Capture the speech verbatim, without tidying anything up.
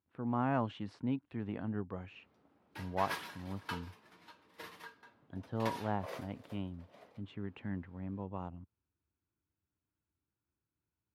For miles she sneaked through the underbrush and watched and listened, until at last night came and she returned to Rainbow Bottom.